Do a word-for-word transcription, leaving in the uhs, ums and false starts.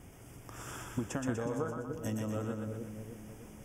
We turn it over, and you'll notice